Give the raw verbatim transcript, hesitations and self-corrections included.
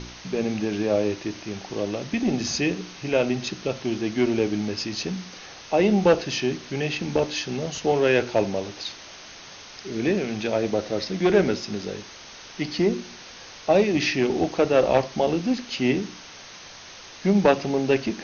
benim de riayet ettiğim kurallar. Birincisi, hilalin çıplak gözle görülebilmesi için ayın batışı güneşin batışından sonraya kalmalıdır. Öyle ya, önce ay batarsa göremezsiniz ayı. İki, ay ışığı o kadar artmalıdır ki gün batımındaki